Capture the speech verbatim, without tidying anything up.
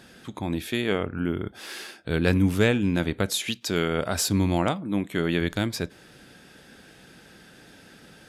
Tout qu'en effet, euh, le, euh, la nouvelle n'avait pas de suite euh, à ce moment-là, donc euh, il y avait quand même cette